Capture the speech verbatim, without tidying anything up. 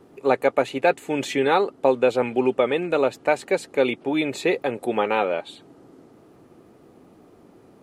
la capacitat funcional pel desenvolupament de les tasques que li puguin ser encomanades.